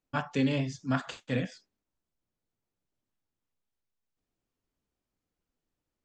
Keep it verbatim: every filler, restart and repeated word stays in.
más tenés, más querés.